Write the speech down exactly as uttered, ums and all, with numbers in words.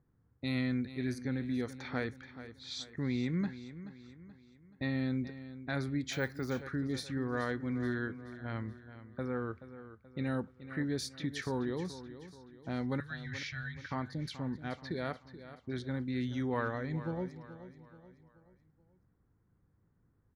and it is going to be of type stream. And as we checked as our previous U R I when we were um, as our in our previous tutorials, uh, whenever you're sharing contents from app to app, there's going to be a U R I involved.